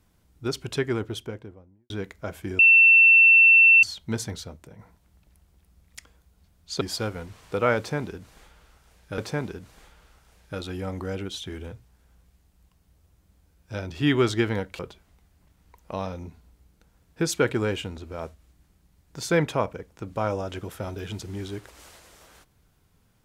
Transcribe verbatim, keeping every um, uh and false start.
This particular perspective on music, I feel, is missing something. seventy-seven that I attended, attended as a young graduate student, and he was giving a cut on his speculations about the same topic, the biological foundations of music.